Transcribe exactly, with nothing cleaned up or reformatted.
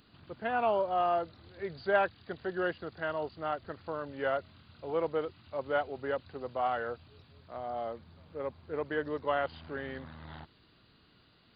The panel, uh, exact configuration of the panel is not confirmed yet. A little bit of that will be up to the buyer. Uh, it'll, it'll be a good glass screen.